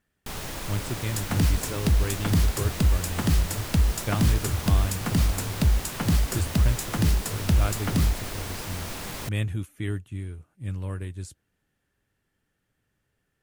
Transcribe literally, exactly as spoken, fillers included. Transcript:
Once again, we're going to be celebrating the birth of our nation, founded upon uh, just principles, uh, godly principles, and men who feared you. And Lord, I just